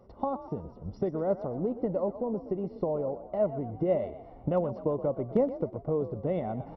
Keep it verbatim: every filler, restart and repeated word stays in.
Toxins from cigarettes are leaked into Oklahoma City soil every day. No one spoke up against the proposed ban.